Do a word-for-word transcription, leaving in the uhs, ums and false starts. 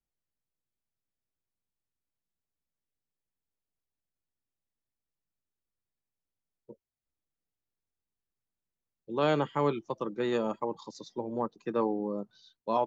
والله انا احاول الفتره الجايه احاول اخصص لهم وقت كده و- واقعد